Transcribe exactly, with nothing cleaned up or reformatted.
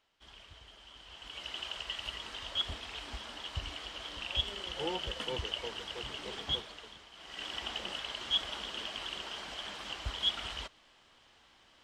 Okay, okay, okay, okay, okay, okay.